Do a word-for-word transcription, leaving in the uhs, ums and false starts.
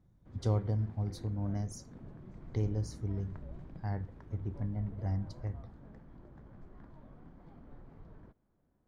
Jordan, also known as Taylorsville, had a dependent branch at